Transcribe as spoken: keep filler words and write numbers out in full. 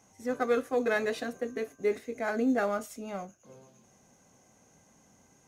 Se seu cabelo for grande, a chance dele ficar lindão assim, ó.